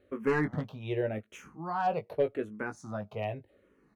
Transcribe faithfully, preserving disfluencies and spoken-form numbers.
a very picky eater, and I try to cook as best as I can.